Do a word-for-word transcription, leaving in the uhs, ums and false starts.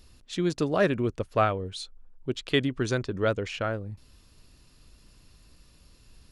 She was delighted with the flowers, which Kitty presented rather shyly.